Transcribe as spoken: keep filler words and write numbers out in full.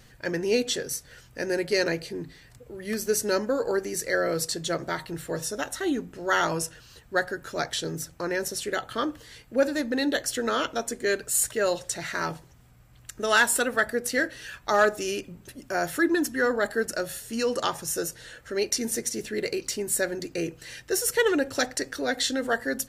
I'm in the H's. And then again, I can use this number or these arrows to jump back and forth. So that's how you browse record collections on Ancestry dot com. Whether they've been indexed or not, that's a good skill to have. The last set of records here are the uh, Freedmen's Bureau records of field offices from eighteen sixty-three to eighteen seventy-eight. This is kind of an eclectic collection of records